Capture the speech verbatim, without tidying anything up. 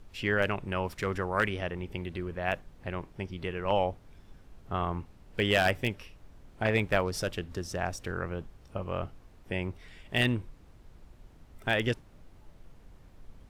Shearer, I don't know if Joe Girardi had anything to do with that. I don't think he did at all. Um, but yeah, I think I think that was such a disaster of a of a thing. And I guess